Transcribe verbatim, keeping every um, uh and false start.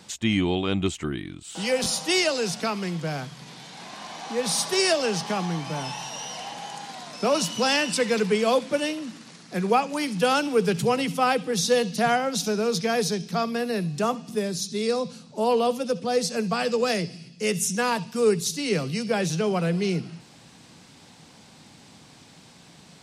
Steel Industries. Your steel is coming back. Your steel is coming back. Those plants are going to be opening, and what we've done with the twenty-five percent tariffs for those guys that come in and dump their steel all over the place, and by the way, it's not good steel. You guys know what I mean.